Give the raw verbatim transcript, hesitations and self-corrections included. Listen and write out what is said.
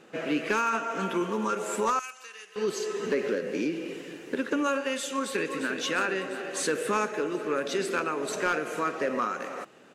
aplica într-un număr foarte redus de clădiri, pentru că nu are resursele financiare să facă lucrul acesta la o scară foarte mare.